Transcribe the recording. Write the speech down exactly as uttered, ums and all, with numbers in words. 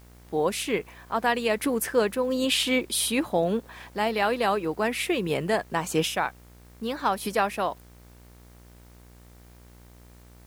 博士，澳大利亚注册中医师徐红，来聊一聊有关睡眠的那些事儿。您好，徐教授。